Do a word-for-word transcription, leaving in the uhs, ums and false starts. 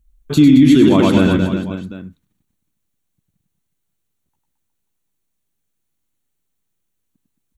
What do you usually watch then?